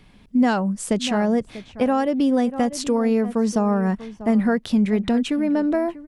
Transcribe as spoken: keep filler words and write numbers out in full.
No, said Charlotte. It ought to be like that story of Rosara and her kindred, don't you remember?